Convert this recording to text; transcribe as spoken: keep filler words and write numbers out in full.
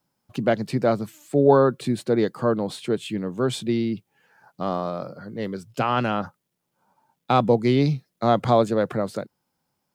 back in two thousand four to study at Cardinal Stritch University. Uh, her name is Donna Abogey. I apologize if I pronounced that